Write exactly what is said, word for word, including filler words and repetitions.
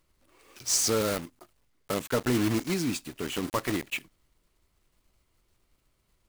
с вкраплениями извести, то есть он покрепче.